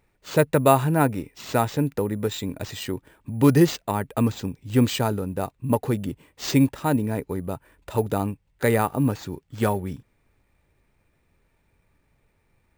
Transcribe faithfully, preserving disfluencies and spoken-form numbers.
ꯁꯇꯚꯥꯍꯅꯒꯤ ꯁꯥꯁꯟ ꯇꯧꯔꯤꯕꯁꯤꯡ ꯑꯁꯤꯁꯨ Buddhist art ꯑꯃꯁꯨꯡ ꯌꯨꯝꯁꯥꯂꯣꯟꯗ ꯃꯈꯣꯏꯒꯤ ꯁꯤꯡꯊꯥꯅꯤꯡꯉꯥꯏ ꯑꯣꯏꯕ ꯊꯧꯗꯥꯡ ꯀꯌꯥ ꯑꯃꯁꯨ ꯌꯥꯎꯏ꯫